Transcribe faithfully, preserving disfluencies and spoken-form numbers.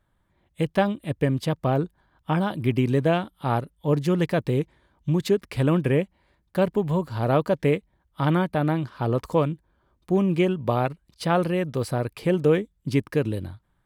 ᱮᱛᱟᱝ ᱮᱯᱮᱢᱪᱟᱯᱟᱞ ᱟᱲᱟᱜ ᱜᱤᱰᱤ ᱞᱮᱫᱟ ᱟᱨ ᱚᱨᱡᱚ ᱞᱮᱠᱟᱛᱮ ᱢᱩᱪᱟᱹᱫ ᱠᱷᱮᱞᱚᱸᱰ ᱨᱮ ᱠᱟᱨᱯᱵᱷᱚᱜ ᱦᱟᱨᱟᱣ ᱠᱟᱛᱮ ᱟᱱᱟᱴ ᱟᱱᱟᱜ ᱦᱟᱞᱚᱛ ᱠᱷᱚᱱ ᱯᱩᱱᱜᱮᱞ ᱵᱟᱨ ᱪᱟᱞ ᱨᱮ ᱫᱚᱥᱟᱨ ᱠᱷᱮᱞ ᱫᱚᱭ ᱡᱤᱛᱠᱟᱹᱨ ᱞᱮᱱᱟ ᱾